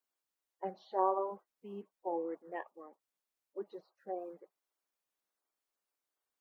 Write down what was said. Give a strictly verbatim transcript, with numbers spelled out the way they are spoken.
and shallow feed-forward network, which is trained